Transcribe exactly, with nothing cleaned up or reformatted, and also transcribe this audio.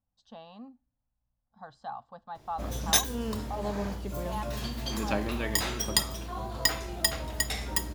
chain herself with my father's help. 음, 알아보는 기분이야. 근데 자기는 자기가